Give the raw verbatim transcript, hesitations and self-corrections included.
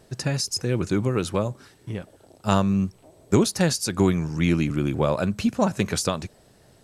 the tests there with Uber as well. Yeah. Um, those tests are going really, really well. And people, I think, are starting to